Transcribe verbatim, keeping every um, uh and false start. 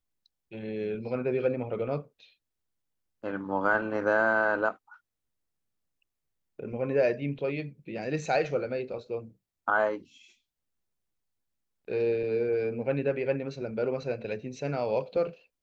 آه، المغني ده بيغني مهرجانات. المغني ده لا. المغني ده قديم طيب، يعني لسه عايش ولا ميت اصلا؟ عايش. آه، المغني ده بيغني مثلا بقاله مثلا ثلاثين سنة او اكتر.